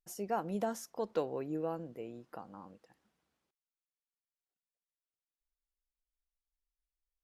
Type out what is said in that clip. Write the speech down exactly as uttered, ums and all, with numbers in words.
私が乱すことを言わんでいいかなみたい